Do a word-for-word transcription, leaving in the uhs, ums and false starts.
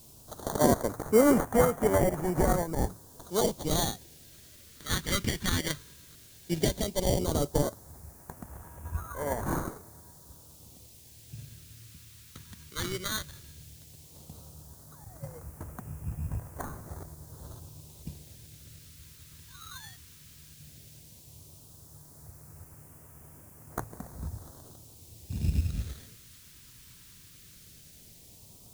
Here's Turkey, ladies and gentlemen. Great job. Okay, okay, Tiger. He's got something in him out there. Oh. No, you're not.